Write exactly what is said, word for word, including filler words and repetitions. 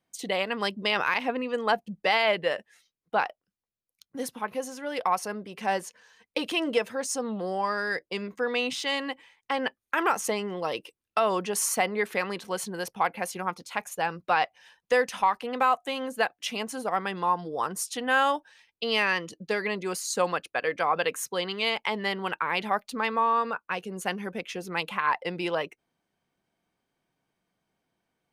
today. And I'm like, ma'am, I haven't even left bed. But this podcast is really awesome because it can give her some more information. And I'm not saying like, oh, just send your family to listen to this podcast. You don't have to text them. But they're talking about things that chances are my mom wants to know. And they're going to do a so much better job at explaining it. And then when I talk to my mom, I can send her pictures of my cat and be like,